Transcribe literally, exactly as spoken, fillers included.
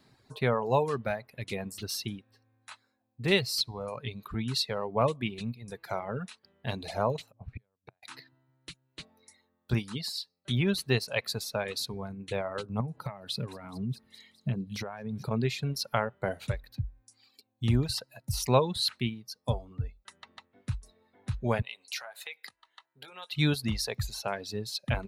your lower back against the seat. This will increase your well-being in the car and health of your back. Please use this exercise when there are no cars around and driving conditions are perfect. Use at slow speeds only. When in traffic, do not use these exercises and